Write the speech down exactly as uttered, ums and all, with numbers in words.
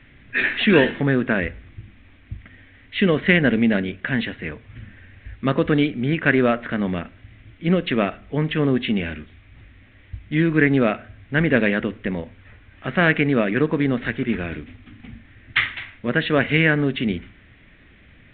主を褒め歌え。主の聖なる皆に感謝せよ。まことに御怒りはつかの間、命は恩寵のうちにある。夕暮れには涙が宿っても、朝明けには喜びの叫びがある。私は平安のうちに